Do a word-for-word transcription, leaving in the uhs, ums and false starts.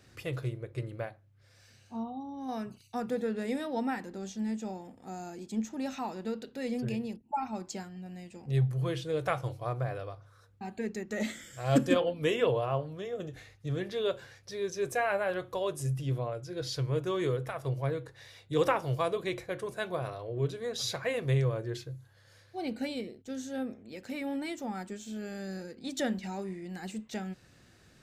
片可以卖给你卖。哦哦，对对对，因为我买的都是那种呃已经处理好的，都都都已经给对，你挂好浆的那种。你不会是那个大统华买的吧？啊，对对对，啊，对啊，我没有啊，我没有你你们这个这个这个加拿大就是高级地方，这个什么都有，大统华就有大统华都可以开个中餐馆了，我这边啥也没有啊，就是。不过你可以就是也可以用那种啊，就是一整条鱼拿去蒸。